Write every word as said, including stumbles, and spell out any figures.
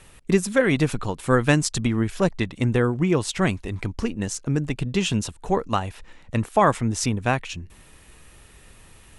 It is very difficult for events to be reflected in their real strength and completeness amid the conditions of court life and far from the scene of action.